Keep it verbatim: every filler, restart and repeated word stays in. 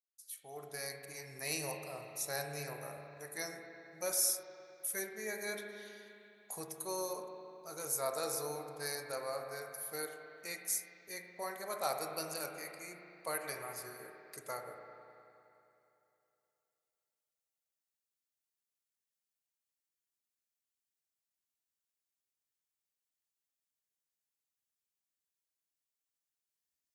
छोड़ दें कि नहीं होगा, सहन नहीं होगा, लेकिन बस फिर भी अगर खुद को अगर ज़्यादा ज़ोर दे, दबाव दे, तो फिर एक एक पॉइंट के बाद आदत बन जाती है कि पढ़ लेना चाहिए किताबें।